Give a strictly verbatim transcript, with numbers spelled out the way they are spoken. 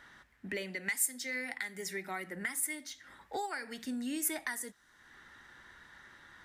blame the messenger and disregard the message, or we can use it as a